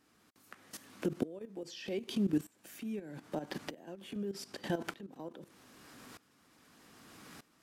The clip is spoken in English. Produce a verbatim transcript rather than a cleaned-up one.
The boy was shaking with fear, but the alchemist helped him out of